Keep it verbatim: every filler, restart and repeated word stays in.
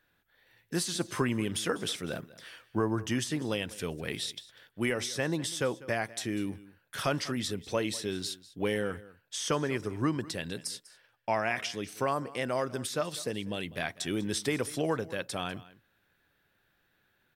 This is a premium service for them. We're reducing landfill waste. We are sending soap back to countries and places where so many of the room attendants are actually from and are themselves sending money back to. In the state of Florida at that time,